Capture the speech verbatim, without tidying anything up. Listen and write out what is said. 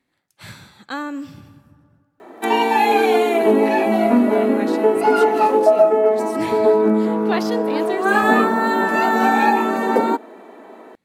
Um, questions, I'm sure you do too. Questions, answers?